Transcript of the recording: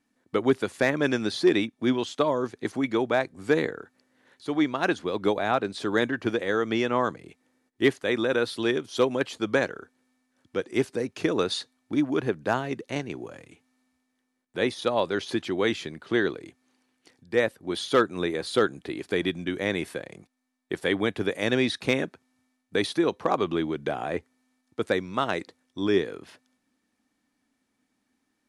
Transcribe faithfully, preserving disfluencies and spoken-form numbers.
But with the famine in the city, we will starve if we go back there. So we might as well go out and surrender to the Aramean army. If they let us live, so much the better. But if they kill us, we would have died anyway." They saw their situation clearly. Death was certainly a certainty if they didn't do anything. If they went to the enemy's camp, they still probably would die, but they might live.